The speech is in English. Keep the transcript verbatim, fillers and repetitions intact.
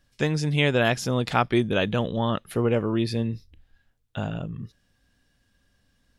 things in here that I accidentally copied that I don't want for whatever reason. Um,